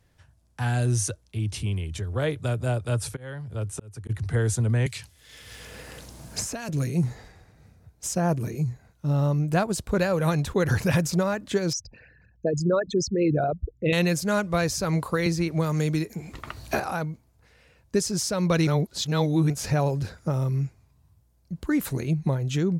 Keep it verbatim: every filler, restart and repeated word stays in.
as a teenager, right? That that that's fair. That's that's a good comparison to make. Sadly, sadly, um, that was put out on Twitter. That's not just that's not just made up, and it's not by some crazy. Well, maybe uh, this is somebody you know, Snow Woods held um, briefly, mind you,